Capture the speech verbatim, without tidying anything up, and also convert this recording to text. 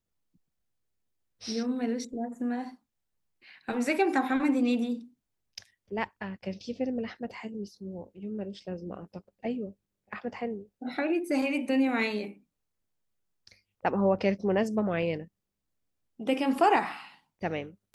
يوم ملوش لازمة. عم ازيك بتاع محمد هنيدي. لا، كان في فيلم لأحمد حلمي اسمه يوم ملوش لازمة أعتقد. أيوه، أحمد حلمي. حاولي تسهلي الدنيا معايا. طب هو كانت مناسبة معينة؟ ده كان فرح. تمام.